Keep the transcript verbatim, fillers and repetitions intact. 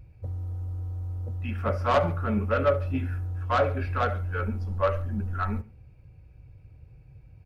Die Fassaden können relativ frei gestaltet werden, zum Beispiel mit langen